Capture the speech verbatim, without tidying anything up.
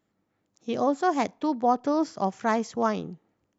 he also had two bottles of rice wine